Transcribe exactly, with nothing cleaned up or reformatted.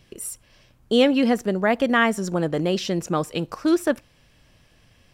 E M U has been recognized as one of the nation's most inclusive